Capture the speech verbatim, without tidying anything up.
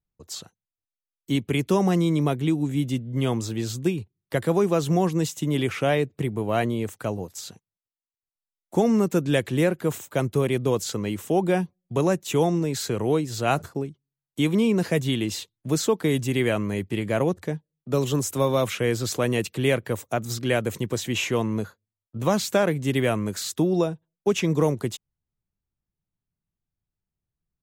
И притом они не могли увидеть днем звезды, каковой возможности не лишает пребывание в колодце. Комната для клерков в конторе Додсона и Фога была темной, сырой, затхлой, и в ней находились высокая деревянная перегородка, долженствовавшая заслонять клерков от взглядов непосвященных, два старых деревянных стула, очень громко